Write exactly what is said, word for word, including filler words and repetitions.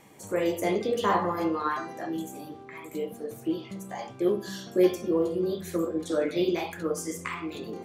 braids, and you can try going on with amazing and beautiful free hairstyle too with your unique floral jewelry like roses and many more.